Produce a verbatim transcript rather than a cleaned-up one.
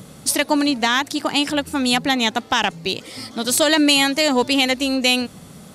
Nossa comunidade que eigenlijk van minha planeta para pé. Não solamente hopi gente tem